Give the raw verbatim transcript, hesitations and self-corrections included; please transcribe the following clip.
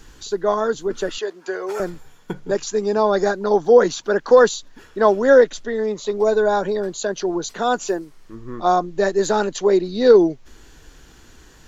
cigars, which I shouldn't do. And next thing you know, I got no voice. But of course, you know, we're experiencing weather out here in central Wisconsin mm-hmm. um, that is on its way to you.